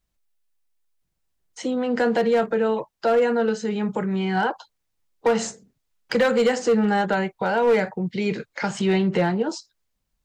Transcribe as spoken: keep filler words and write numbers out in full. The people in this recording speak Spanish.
Sí, me encantaría, pero todavía no lo sé bien por mi edad. Pues creo que ya estoy en una edad adecuada, voy a cumplir casi veinte años.